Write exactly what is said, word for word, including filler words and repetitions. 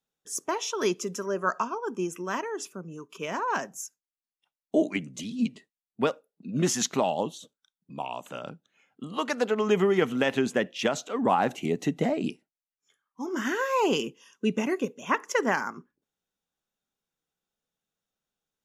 especially to deliver all of these letters from you kids. Oh, indeed. Well, Missus Claus, Martha, look at the delivery of letters that just arrived here today. Oh, my. We better get back to them.